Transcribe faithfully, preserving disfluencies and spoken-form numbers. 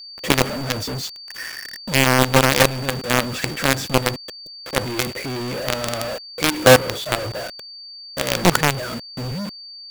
two different lenses. And when I edited them, I transmitted twenty eighty p uh, eight photos out of that. And okay. Down. Mm-hmm.